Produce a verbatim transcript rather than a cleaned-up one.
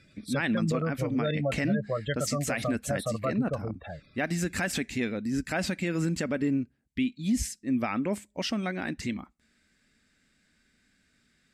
Nein, man soll einfach mal erkennen, dass die Zeichen der Zeit sich geändert haben. Ja, diese Kreisverkehre. Diese Kreisverkehre sind ja bei den B Is in Warndorf auch schon lange ein Thema.